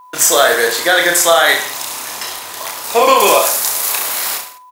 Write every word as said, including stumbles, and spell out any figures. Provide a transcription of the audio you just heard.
Good slide, Rich. You got a good slide.